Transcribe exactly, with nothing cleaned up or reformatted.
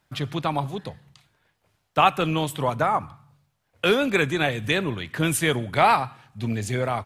început am avut-o. Tatăl nostru Adam, în grădina Edenului, când se ruga, Dumnezeu era